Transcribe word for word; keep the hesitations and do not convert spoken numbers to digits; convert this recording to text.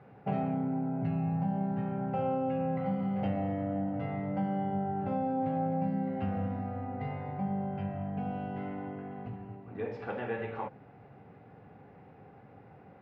Und jetzt können wir die